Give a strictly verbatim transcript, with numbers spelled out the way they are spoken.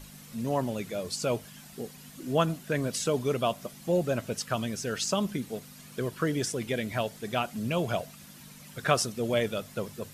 normally go. So well, one thing that's so good about the full benefits coming is there are some people that were previously getting help that got no help because of the way the, the, the